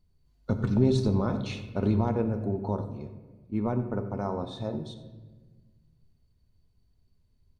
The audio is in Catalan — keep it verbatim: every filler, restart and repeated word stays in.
A primers de maig arribaren a Concòrdia i van preparar l'ascens